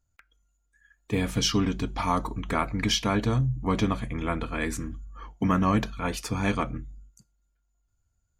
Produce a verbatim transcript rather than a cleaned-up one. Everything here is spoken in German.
Der verschuldete Park- und Gartengestalter wollte nach England reisen, um erneut reich zu heiraten.